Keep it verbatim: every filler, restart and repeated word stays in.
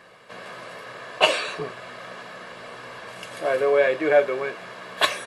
By the way, I do have the win